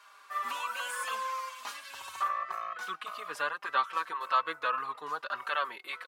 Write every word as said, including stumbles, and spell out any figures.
तुर्की की वजारत दाखिला के मुताबिक दारुल हुकूमत अंकारा में एक